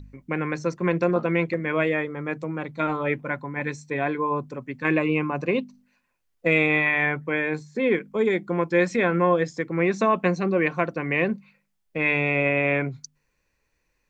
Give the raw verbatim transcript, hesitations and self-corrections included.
Bueno, me estás comentando también que me vaya y me meto a un mercado ahí para comer este, algo tropical ahí en Madrid. Eh, pues sí, oye, como te decía, no, este, como yo estaba pensando viajar también, eh,